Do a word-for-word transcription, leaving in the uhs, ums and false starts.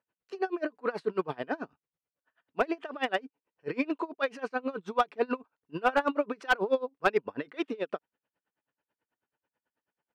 किन मेरो कुरा सुन्नु भएन? मैले तपाईलाई ऋणको पैसासँग जुवा खेल्नु नराम्रो विचार हो भनी भनेकै थिएँ त।